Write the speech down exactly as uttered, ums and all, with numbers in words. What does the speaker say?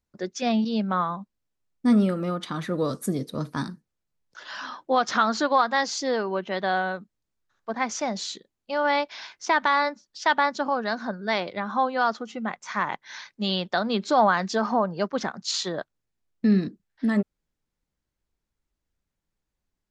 的建议吗？那你有没有尝试过自己做饭？我尝试过，但是我觉得不太现实，因为下班下班之后人很累，然后又要出去买菜，你等你做完之后，你又不想吃。嗯，那